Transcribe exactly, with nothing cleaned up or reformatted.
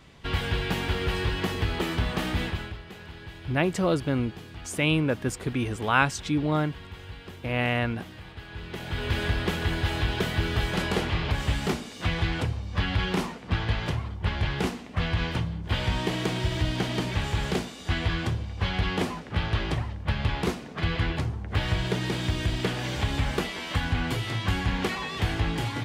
Naito has been saying that this could be his last G one, and